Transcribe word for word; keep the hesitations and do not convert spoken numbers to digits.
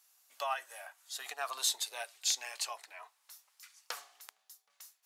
bite there. So you can have a listen to that snare top now.